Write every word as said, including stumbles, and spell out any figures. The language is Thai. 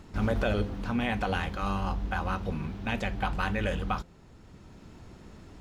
ถ้าไม่เติมถ้าไม่อันตรายก็แปลว่าผมน่าจะกลับบ้านได้เลยหรือเปล่า